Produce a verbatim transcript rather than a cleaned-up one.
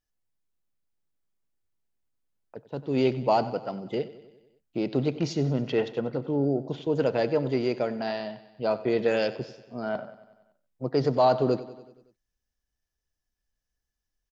अच्छा, तू ये एक बात बता मुझे कि तुझे किस चीज में इंटरेस्ट है, मतलब तू कुछ सोच रखा है क्या, मुझे ये करना है या फिर अ, कुछ अ, वो कहीं से बात उड़।